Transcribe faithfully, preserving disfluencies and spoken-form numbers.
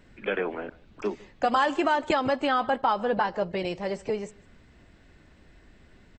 डरे हुए हैं। तो कमाल की बात कि अमित यहाँ पर पावर बैकअप भी नहीं था, जिसकी वजह से